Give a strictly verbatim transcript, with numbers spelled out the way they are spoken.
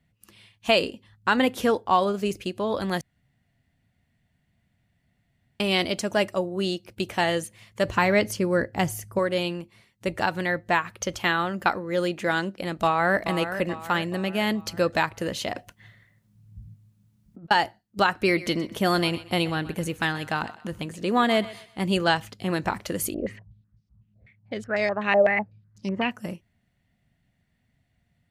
hey, I'm going to kill all of these people unless. And it took like a week because the pirates who were escorting the governor back to town got really drunk in a bar and bar, they couldn't bar, find bar, them again bar, to go back to the ship. But Blackbeard didn't kill any, anyone because he finally got the things that he wanted and he left and went back to the seas. His way or the highway. Exactly.